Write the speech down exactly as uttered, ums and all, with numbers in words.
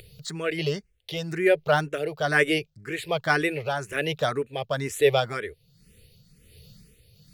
पचमढीले केन्द्रीय प्रान्तहरूका लागि ग्रीष्मकालीन राजधानीका रूपमा पनि सेवा गर्यो।